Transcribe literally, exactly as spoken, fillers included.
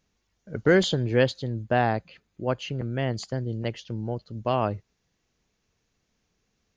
A person dressed in black watching a man standing next to a motorbike.